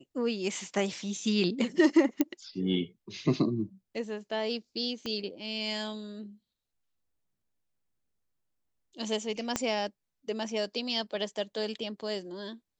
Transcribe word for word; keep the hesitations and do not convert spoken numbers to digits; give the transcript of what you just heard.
Uy, eso está difícil. Sí. Eso está difícil. Em, o sea, soy demasiado, demasiado tímida para estar todo el tiempo desnuda.